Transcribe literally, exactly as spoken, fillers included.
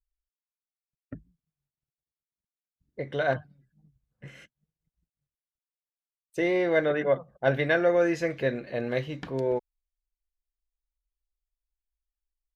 Eh, claro. Sí, bueno, digo, al final luego dicen que en, en México